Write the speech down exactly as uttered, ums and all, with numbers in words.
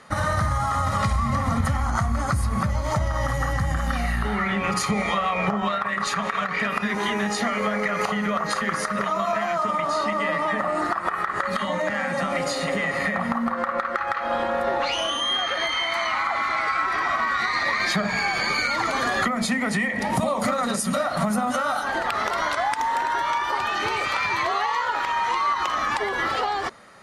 우리는 통화 무한의 정만감 느끼는 절망감 필요한 실수로 넌 날 더 미치게 해. 넌 날 더 미치게 해. 자, 그럼 지금까지 포크라졌습니다. 감사합니다.